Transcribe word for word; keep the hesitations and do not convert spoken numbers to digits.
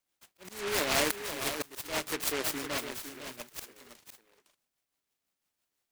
And you realize, you know, I've been distracted for a few moments.